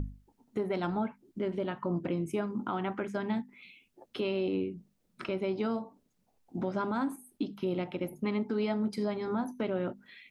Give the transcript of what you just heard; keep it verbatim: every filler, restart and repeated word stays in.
desde el amor, desde la comprensión a una persona que, qué sé yo, vos amás y que la querés tener en tu vida muchos años más, pero